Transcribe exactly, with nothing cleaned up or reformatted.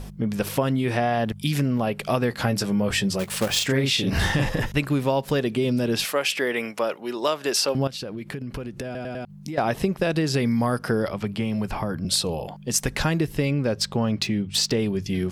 maybe the fun you had, even like other kinds of emotions like frustration. I think we've all played a game that is frustrating, but we loved it so much that we couldn't put it down. Yeah, I think that is a marker of a game with heart and soul. It's the kind of thing that's going to stay with you